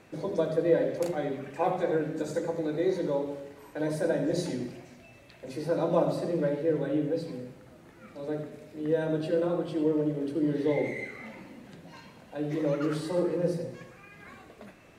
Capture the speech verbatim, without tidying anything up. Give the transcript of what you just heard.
Khutbah today, I, took, I talked to her just a couple of days ago, and I said, I miss you. And she said, Abba, I'm sitting right here, why do you miss me? I was like, yeah, but you're not what you were when you were two years old. I, you know, you're so innocent.